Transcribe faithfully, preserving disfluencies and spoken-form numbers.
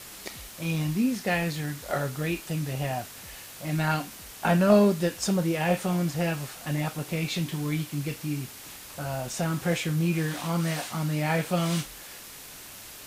And these guys are, are a great thing to have. And now, I know that some of the iPhones have an application to where you can get the uh, sound pressure meter on that on the iPhone.